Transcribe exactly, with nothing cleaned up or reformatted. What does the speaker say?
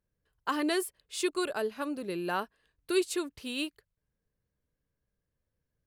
اہن حظ شُکُر الحمدُاللہ تُہۍ چھِو ٹھیٖک۔